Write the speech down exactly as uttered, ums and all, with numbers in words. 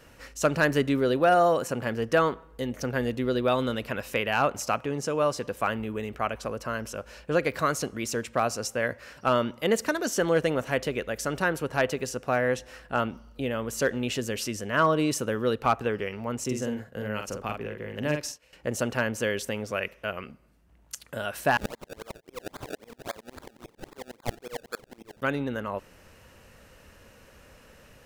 Sometimes they do really well, sometimes they don't, and sometimes they do really well and then they kind of fade out and stop doing so well, so you have to find new winning products all the time. So there's like a constant research process there. Um, and it's kind of a similar thing with high ticket. Like sometimes with high ticket suppliers, um, you know, with certain niches, there's seasonality, so they're really popular during one season, season and they're not so popular during the next. And sometimes there's things like um, uh, fat running and then all